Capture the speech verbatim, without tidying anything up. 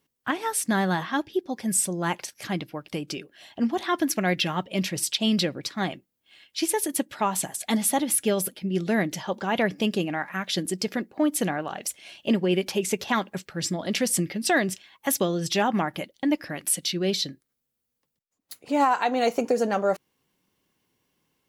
I asked Nyla how people can select the kind of work they do and what happens when our job interests change over time. She says it's a process and a set of skills that can be learned to help guide our thinking and our actions at different points in our lives in a way that takes account of personal interests and concerns, as well as job market and the current situation. Yeah, I mean, I think there's a number of